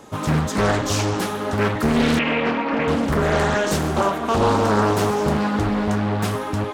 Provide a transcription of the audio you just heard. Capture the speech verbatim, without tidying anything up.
To touch the green grass of